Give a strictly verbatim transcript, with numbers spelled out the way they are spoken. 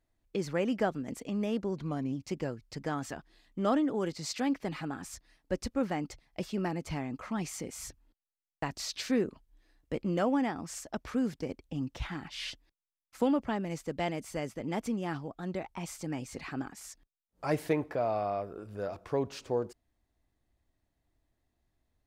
Israeli governments enabled money to go to Gaza, not in order to strengthen Hamas, but to prevent a humanitarian crisis. That's true, but no one else approved it in cash. Former Prime Minister Bennett says that Netanyahu underestimated Hamas. I think uh, the approach towards